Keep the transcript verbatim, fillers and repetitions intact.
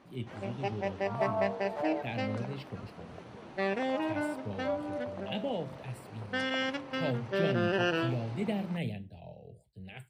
اپیزود دوم در موردش کنش کنم. پس باخت نباخت اسبی تا جان پیاده در نینداخت.